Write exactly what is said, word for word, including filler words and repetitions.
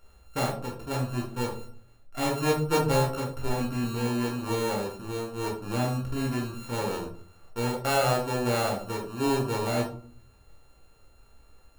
Chapter twenty-six. As if the bulk of twenty million whales were with one pleading soul, or as a lad that ruled the life